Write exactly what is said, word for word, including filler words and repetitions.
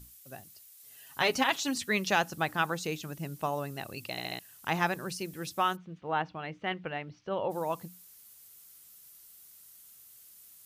event. I attached some screenshots of my conversation with him following that weekend. I haven't received a response since the last one I sent, but I'm still overall con-